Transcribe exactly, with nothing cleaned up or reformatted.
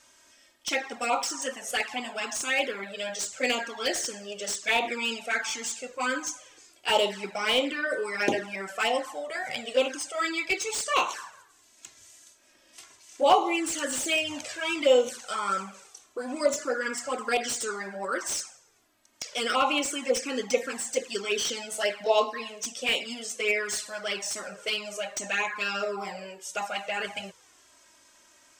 check the boxes if it's that kind of website, or, you know, just print out the list and you just grab your manufacturer's coupons out of your binder or out of your file folder, and you go to the store and you get your stuff. Walgreens has the same kind of um, rewards program. It's called Register Rewards. And obviously there's kind of different stipulations, like Walgreens, you can't use theirs for like certain things like tobacco and stuff like that. I think